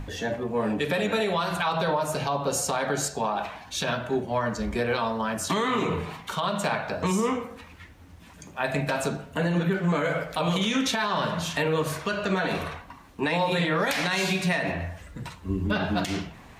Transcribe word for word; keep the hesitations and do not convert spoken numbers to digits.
Shampoo horn. If anybody wants out there wants to help us cyber squat shampoo horns and get it online streaming, mm. contact us. Mm-hmm. I think that's a and then we can promote it. A huge challenge, and we'll split the money. ninety, well, you're right. ninety ten.